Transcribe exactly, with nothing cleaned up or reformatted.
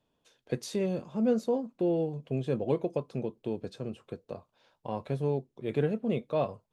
배치하면서 또 동시에 먹을 것 같은 것도 배치하면 좋겠다. 아, 계속 얘기를 해보니까